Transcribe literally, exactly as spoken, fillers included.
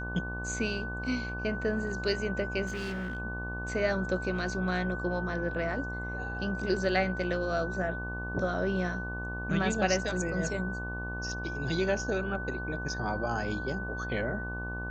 Sí, entonces pues siento que sí se da un toque más humano, como más real. Incluso la gente lo va a usar todavía ¿No más para llegaste a estas ver, funciones. sí, no llegaste a ver una película que se llamaba Ella o Her?